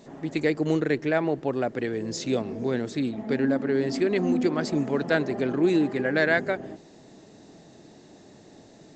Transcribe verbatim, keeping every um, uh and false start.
Viste que hay como un reclamo por la prevención. Bueno, sí, pero la prevención es mucho más importante que el ruido y que la laraca.